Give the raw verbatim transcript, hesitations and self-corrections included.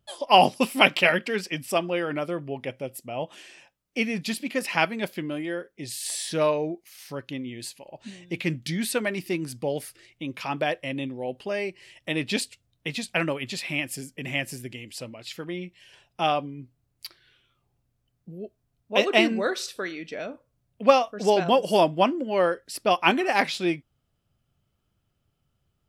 all of my characters in some way or another will get that smell. It is just because having a familiar is so freaking useful. Mm. It can do so many things both in combat and in roleplay. And it just, it just, I don't know, it just enhances, enhances the game so much for me. Um, w- what would and, be worst for you, Joe? Well, well, mo- hold on. One more spell. I'm going to actually